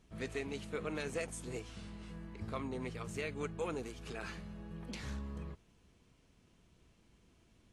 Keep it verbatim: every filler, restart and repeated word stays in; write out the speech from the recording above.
Bitte nicht für unersetzlich. Wir kommen nämlich auch sehr gut ohne dich klar.